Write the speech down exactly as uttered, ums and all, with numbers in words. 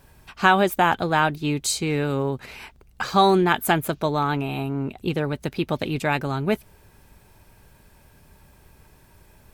How has that allowed you to hone that sense of belonging, either with the people that you drag along with